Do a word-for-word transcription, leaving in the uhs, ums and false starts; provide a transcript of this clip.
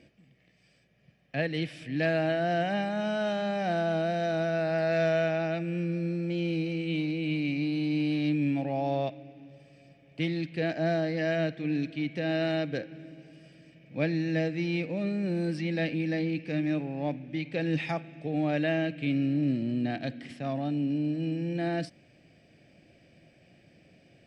ألف لام ميم را تلك آيات الكتاب والذي أنزل إليك من ربك الحق ولكن أكثر الناس